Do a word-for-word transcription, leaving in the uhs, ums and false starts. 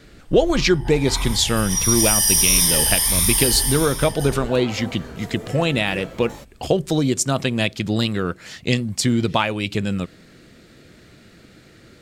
What was your biggest concern throughout the game, though, Heckma? Because there were a couple different ways you could you could point at it, but hopefully it's nothing that could linger into the bye week and then the.